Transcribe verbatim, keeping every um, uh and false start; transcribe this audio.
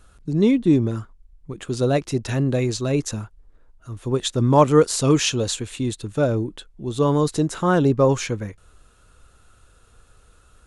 The new Duma, which was elected ten days later, and for which the moderate socialists refused to vote, was almost entirely Bolshevik.